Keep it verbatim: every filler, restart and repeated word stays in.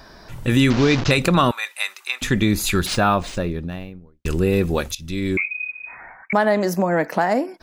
If you would, take a moment and introduce yourself, say your name, where you live, what you do. My name is Moira Clay.